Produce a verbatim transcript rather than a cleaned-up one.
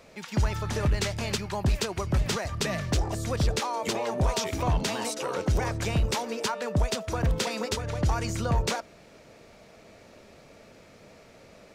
If you ain't fulfilled in the end, you gon' be filled with regret. Bet. I switch it all, man, waiting for a minute. Rap game on me, I've been waiting for the payment. All these little rap